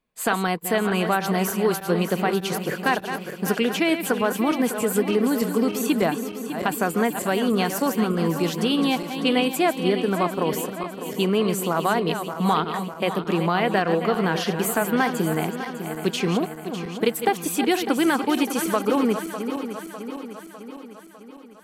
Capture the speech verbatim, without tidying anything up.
Самое ценное и важное свойство метафорических карт заключается в возможности заглянуть вглубь себя, осознать свои неосознанные убеждения и найти ответы на вопросы. Иными словами, маг — это прямая дорога в наше бессознательное. Почему? Представьте себе, что вы находитесь в огромной...